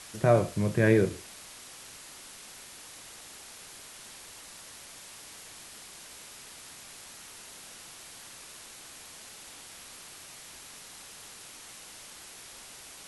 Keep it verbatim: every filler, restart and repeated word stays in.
estado? ¿Cómo te ha ido?